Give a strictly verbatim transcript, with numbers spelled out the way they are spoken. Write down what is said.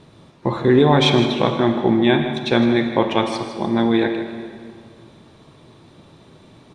Pochyliła się trochę ku mnie, w ciemnych oczach zapłonęły jak